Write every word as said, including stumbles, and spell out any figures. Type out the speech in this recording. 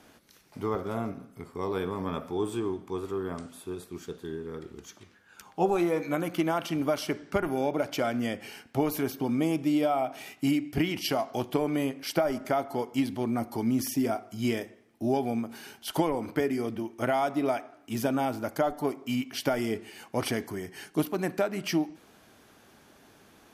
Dobar dan, hvala i vama na pozivu, pozdravljam sve slušatelje Radio Grčke. Ovo je na neki način vaše prvo obraćanje posredstvom medija i priča o tome šta i kako izborna komisija je u ovom skorom periodu radila i za nas da kako i šta je očekuje. Gospodine Tadiću,